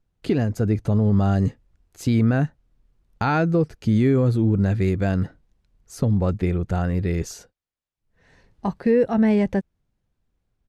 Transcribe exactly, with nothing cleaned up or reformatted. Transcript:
Kilencedik tanulmány. Címe: Áldott, ki jő az Úr nevében. Szombat délutáni rész. A kő, amelyet a